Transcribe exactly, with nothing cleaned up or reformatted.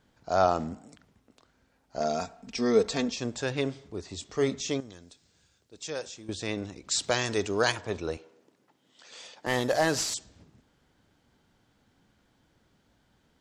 um, uh, drew attention to him with his preaching, and the church he was in expanded rapidly. And as